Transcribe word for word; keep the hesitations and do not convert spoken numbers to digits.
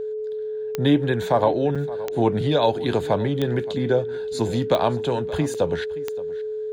Neben den Pharaonen wurden hier auch ihre Familienmitglieder sowie Beamte und Priester bestattet.